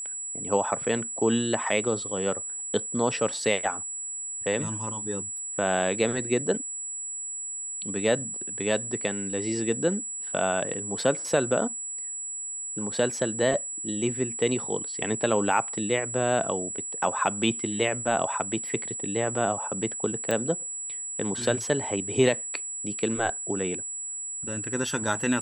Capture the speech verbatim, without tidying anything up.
يعني هو حرفيا كل حاجة صغيرة، اتناشر ساعة، يا فاهم؟ نهار ابيض. فجامد جدا. بجد بجد كان لذيذ جدا. فالمسلسل بقى، المسلسل ده ليفل تاني خالص. يعني انت لو لعبت اللعبة او بت... او حبيت اللعبة او حبيت فكرة اللعبة او حبيت كل الكلام ده، مم. المسلسل هيبهرك. دي كلمة قليلة. ده انت كده شجعتني